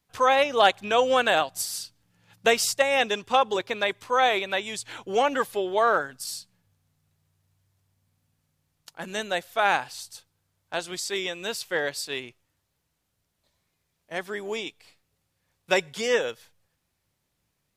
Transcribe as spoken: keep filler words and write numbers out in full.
pray like no one else. They stand in public and they pray and they use wonderful words. And then they fast, as we see in this Pharisee, every week. They give.